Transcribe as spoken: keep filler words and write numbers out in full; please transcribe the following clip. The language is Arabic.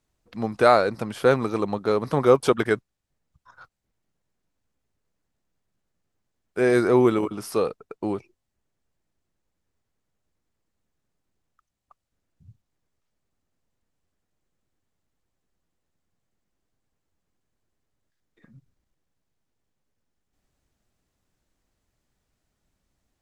ممتعة، انت مش فاهم غير لما تجرب، انت ما جربتش قبل كده. ايه، قول قول لسه. قول.